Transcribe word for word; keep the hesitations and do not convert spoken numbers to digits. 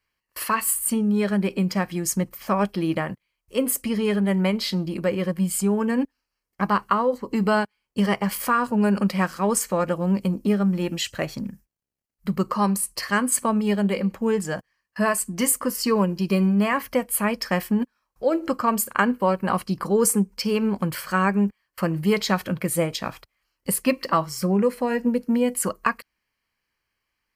Faszinierende Interviews mit Thought Leadern, inspirierenden Menschen, die über ihre Visionen, aber auch über ihre Erfahrungen und Herausforderungen in ihrem Leben sprechen. Du bekommst transformierende Impulse, hörst Diskussionen, die den Nerv der Zeit treffen und bekommst Antworten auf die großen Themen und Fragen von Wirtschaft und Gesellschaft. Es gibt auch Solo-Folgen mit mir zu aktuellen